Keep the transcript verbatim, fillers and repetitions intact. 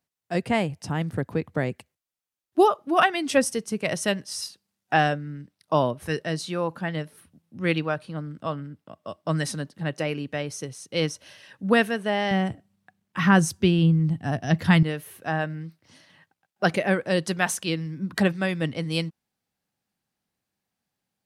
Okay, time for a quick break. What what I'm interested to get a sense um, of, as you're kind of really working on on on this on a kind of daily basis, is whether there has been a, a kind of um, like a, a Damaskian kind of moment in the